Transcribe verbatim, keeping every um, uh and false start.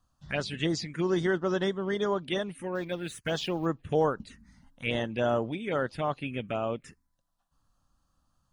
Pastor Jason Cooley here with Brother Nate Marino again for another special report. And uh, we are talking about